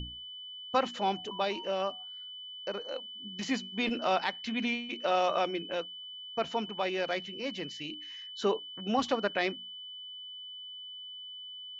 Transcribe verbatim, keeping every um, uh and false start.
performed by uh, uh, this has been uh, actively uh, I mean uh, performed by a writing agency. So most of the time